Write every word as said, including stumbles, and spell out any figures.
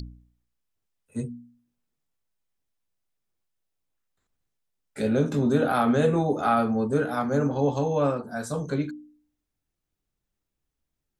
إيه؟ كلمت مدير اعماله ع- مدير اعماله، ما هو هو عصام كاريكا.